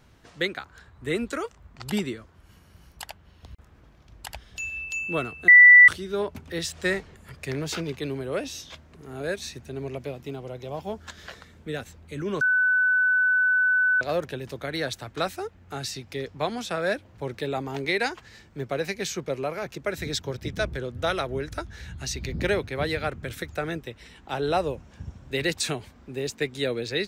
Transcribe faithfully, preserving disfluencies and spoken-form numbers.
Venga, dentro, vídeo. Bueno, he cogido este, que no sé ni qué número es. A ver si tenemos la pegatina por aquí abajo. Mirad, el uno cargador que le tocaría a esta plaza, así que vamos a ver, porque la manguera me parece que es súper larga, aquí parece que es cortita, pero da la vuelta, así que creo que va a llegar perfectamente al lado derecho de este Kia V seis.